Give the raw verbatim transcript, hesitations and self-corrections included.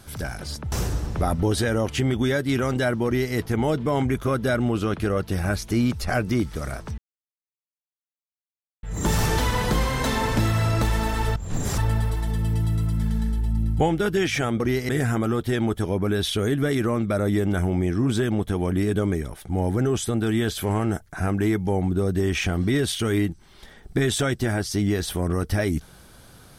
است و بازاراقچی میگوید ایران درباره اعتماد به آمریکا در مذاکرات هسته‌ای تردید دارد. بامداد شنبه حملات متقابل اسرائیل و ایران برای نهمین روز متوالی ادامه یافت. معاون استانداری اصفهان حمله بامداد شنبه اسرائیل به سایت هسته‌ای اصفهان را تایید